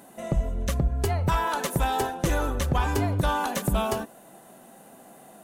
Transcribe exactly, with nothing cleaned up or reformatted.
All for you, one God for